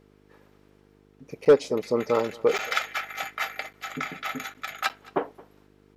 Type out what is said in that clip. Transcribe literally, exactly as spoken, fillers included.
to catch them sometimes, but